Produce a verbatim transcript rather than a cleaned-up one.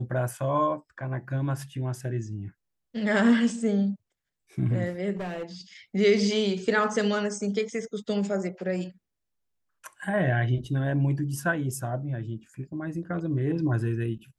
pra só ficar na cama assistir uma sériezinha. Ah, sim, é verdade. Dia de final de semana, assim, o que que vocês costumam fazer por aí? É, a gente não é muito de sair, sabe? A gente fica mais em casa mesmo, às vezes aí